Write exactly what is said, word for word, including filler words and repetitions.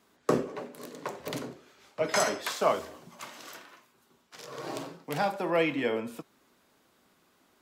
Okay, so we have the radio, and for